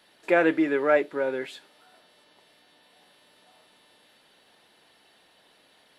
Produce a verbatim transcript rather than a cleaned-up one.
Got to be the Wright brothers.